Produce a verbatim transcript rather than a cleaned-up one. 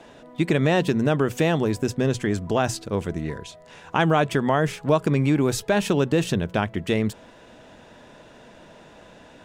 You can imagine the number of families this ministry has blessed over the years. I'm Roger Marsh, welcoming you to a special edition of Doctor James.